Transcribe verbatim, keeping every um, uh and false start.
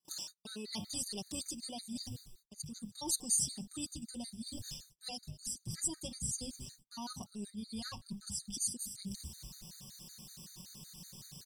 Et après, c'est la politique de la ville. Est-ce que je pense qu'aussi la politique de la ville peut être s'intéresser à l'I A et puisse se